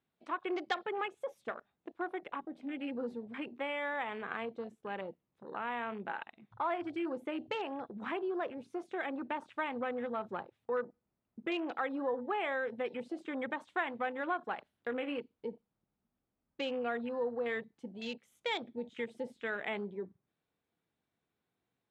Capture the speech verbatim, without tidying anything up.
talked into dumping my sister. The perfect opportunity was right there, and I just let it fly on by. All I had to do was say, Bing, why do you let your sister and your best friend run your love life? Or, Bing, are you aware that your sister and your best friend run your love life? Or maybe it, it Bing, are you aware to the extent which your sister and your